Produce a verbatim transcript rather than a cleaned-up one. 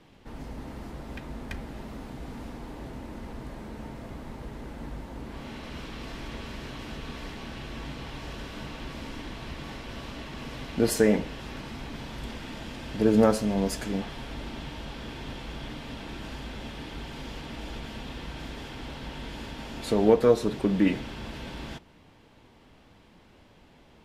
The same. There is nothing on the screen. So what else it could be?